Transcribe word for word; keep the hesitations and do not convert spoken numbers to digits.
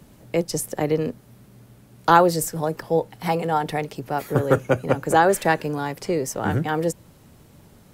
it just, I didn't, I was just like hold, hanging on, trying to keep up really, you know, because I was tracking live too, so mm-hmm. I'm, I'm just